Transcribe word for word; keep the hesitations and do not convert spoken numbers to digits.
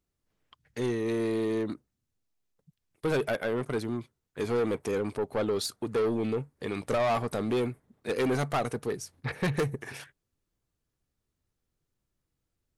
Eh, pues a, a- a mí me parece un- eso de meter un poco a los de uno en un trabajo también, eh, en esa parte pues.